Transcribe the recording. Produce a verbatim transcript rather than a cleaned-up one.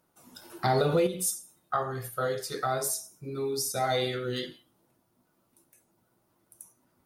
Alawites are referred to as Nusayri.